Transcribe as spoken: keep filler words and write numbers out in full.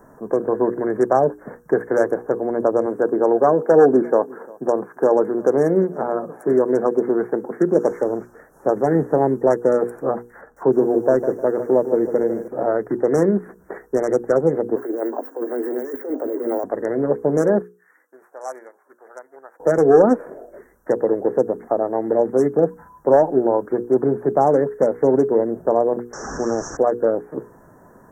tots els grups municipals, que es crea aquesta comunitat energètica local. Què vol dir això? Doncs que l'Ajuntament eh, sigui el més autosuficient possible. Per això doncs, es van instal·lant plaques eh, fotovoltaiques, plaques solars de diferents eh, equipaments, i en aquest cas doncs, aprofitem els fons Next Generation per a l'aparcament de les palmeres, instal·lar-hi, doncs, hi posarem unes pèrgoles que per un costat doncs, faran ombra als vehicles, però l'objectiu principal és que a sobre hi podem instal·lar doncs, unes plaques